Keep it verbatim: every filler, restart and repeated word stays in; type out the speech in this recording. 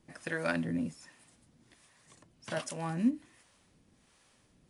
through underneath. So that's one.